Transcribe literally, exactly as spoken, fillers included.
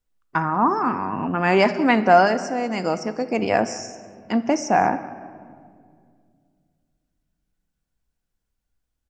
Ah, no me habías comentado de ese negocio que querías empezar.